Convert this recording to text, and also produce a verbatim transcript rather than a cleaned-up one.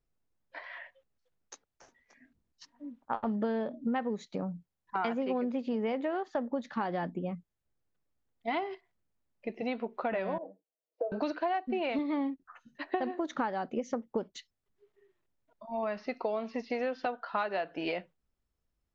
अब मैं पूछती हूँ। हाँ ऐसी ठीक है। कौन सी चीज है जो सब कुछ खा जाती है? हैं? कितनी भुक्खड़ है वो, सब कुछ खा जाती है। हम्म। सब कुछ खा जाती है, सब कुछ। ओ ऐसी कौन सी चीज है जो सब खा जाती है?